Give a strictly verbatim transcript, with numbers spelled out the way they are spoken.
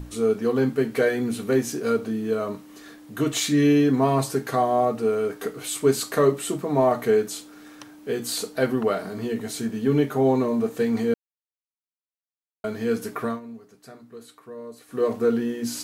Uh, the Olympic Games, uh, the um, Gucci, MasterCard, uh, Swiss Coop supermarkets, it's everywhere. And here you can see the unicorn on the thing here. And here's the crown with the Templars cross, fleur de lis.